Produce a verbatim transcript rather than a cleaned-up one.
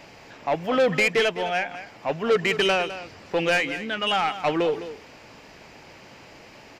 அவ்வளோ டீட்டெயிலாக போங்க, அவ்வளோ டீட்டெயிலாக போங்க, என்னென்னலாம் அவ்வளோ